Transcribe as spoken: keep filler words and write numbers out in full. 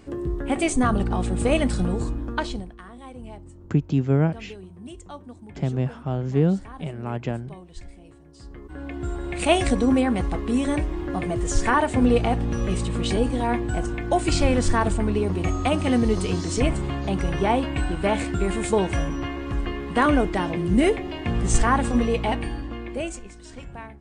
Het is namelijk al vervelend genoeg als je een aanrijding hebt. Prithviraj, dan wil je niet ook nog moeten zoeken en Lajan. Geen gedoe meer met papieren, want met de Schadeformulier-app heeft je verzekeraar het officiële schadeformulier binnen enkele minuten in bezit en kun jij je weg weer vervolgen. Download daarom nu de Schadeformulier-app. Deze is beschikbaar.